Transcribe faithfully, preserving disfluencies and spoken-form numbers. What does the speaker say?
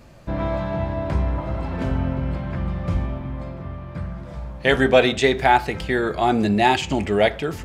Hey everybody, Jay Pathak here. I'm the National Director